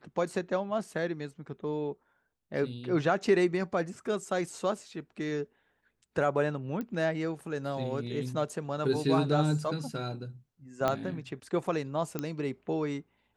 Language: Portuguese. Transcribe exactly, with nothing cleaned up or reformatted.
pode ser até uma série mesmo que eu tô. é, Eu Sim, já tirei mesmo pra descansar e só assistir, porque trabalhando muito, né? Aí eu falei, não, outro- esse sim. final de semana eu vou Preciso dar guardar uma só pra. descansada. É, Exatamente. É por isso que eu falei, nossa, lembrei, pô, e